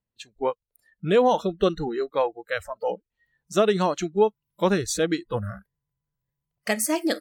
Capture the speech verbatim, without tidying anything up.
Trung Quốc. Nếu họ không tuân thủ yêu cầu của kẻ phạm tội, gia đình họ Trung Quốc có thể sẽ bị tổn hại. Cảnh sát nhận